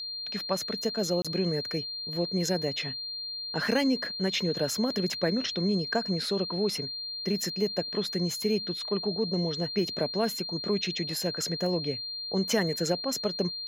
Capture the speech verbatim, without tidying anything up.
в паспорте оказалась брюнеткой. Вот незадача. Охранник начнет рассматривать, поймет, что мне никак не сорок восемь. тридцать лет так просто не стереть, тут сколько угодно можно петь про пластику и прочие чудеса косметологии. Он тянется за паспортом,